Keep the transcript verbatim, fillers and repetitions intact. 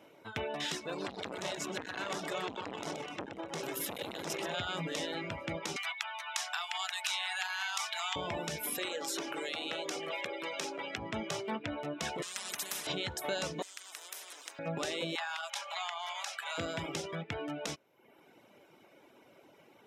The moon is now gone, the feeling's coming. I wanna get out on the fields of green. Want to hit the ball way out longer.